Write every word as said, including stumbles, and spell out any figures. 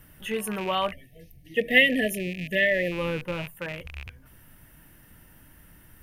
countries in the world, Japan has a very low birth rate.